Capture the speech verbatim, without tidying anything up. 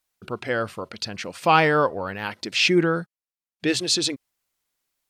prepare for a potential fire or an active shooter. Businesses